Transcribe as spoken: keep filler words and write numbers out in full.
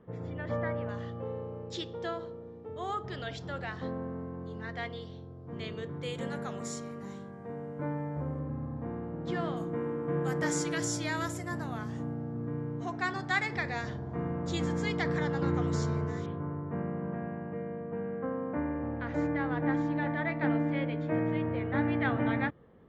土の下にはきっと多くの人が未だに眠っているのかもしれない。今日私が幸せなのは他の誰かが傷ついたからなのかもしれない。明日私が誰かのせいで傷ついて涙を流す